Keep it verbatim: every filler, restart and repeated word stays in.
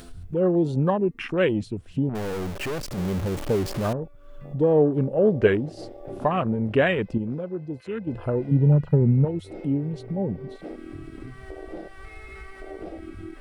There was not a trace of humor or jesting in her face now, though in old days, fun and gaiety never deserted her even at her most earnest moments.